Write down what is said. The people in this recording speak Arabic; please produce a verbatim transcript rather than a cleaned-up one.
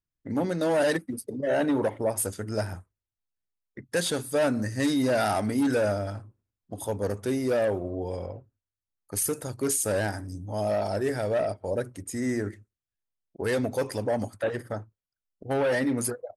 المهم ان هو عرف يوصلها يعني، وراح لها سافر لها. اكتشف بقى ان هي عميلة مخابراتية، وقصتها قصة يعني، وعليها بقى حوارات كتير، وهي مقاتلة بقى محترفة، وهو يعني مزارع